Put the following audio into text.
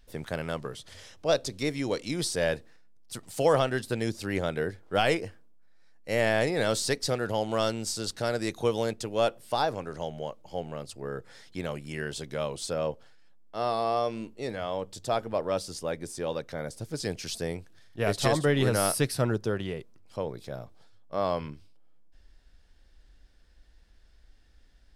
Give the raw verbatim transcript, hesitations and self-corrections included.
them kind of numbers. But to give you what you said, four hundred is the new three hundred, right? And, you know, six hundred home runs is kind of the equivalent to what five hundred home home runs were, you know, years ago. So, um, you know, to talk about Russ's legacy, all that kind of stuff, it's interesting. Yeah, it's Tom just, Brady has not, six hundred thirty-eight. Holy cow. Um